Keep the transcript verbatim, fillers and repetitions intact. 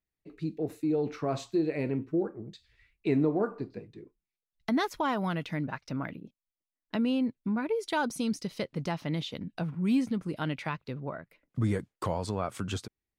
people feel trusted and important in the work that they do. And that's why I want to turn back to Marty. I mean, Marty's job seems to fit the definition of reasonably unattractive work. We get calls a lot for just